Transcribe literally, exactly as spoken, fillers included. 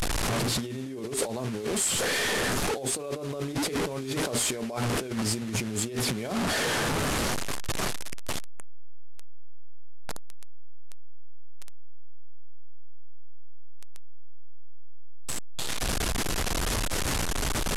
Yani yeniliyoruz, alamıyoruz. O sırada Nami teknoloji kasıyor. Baktı bizim gücümüz yetmiyor.